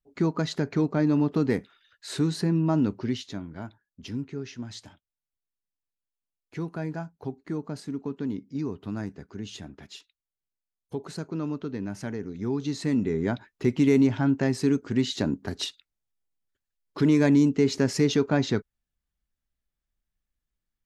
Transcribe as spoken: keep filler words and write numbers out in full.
教化した教会の下で数千万のクリスチャンが殉教しました。教会が国教化することに異を唱えたクリスチャンたち、国策の下でなされる幼児洗礼や適齢に反対するクリスチャンたち、国が認定した聖書解釈